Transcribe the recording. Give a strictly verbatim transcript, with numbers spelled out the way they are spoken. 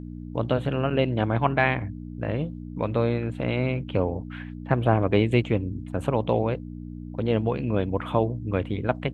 bọn tôi sẽ lên nhà máy Honda. Đấy, bọn tôi sẽ kiểu tham gia vào cái dây chuyền sản xuất ô tô ấy, có như là mỗi người một khâu, người thì lắp cái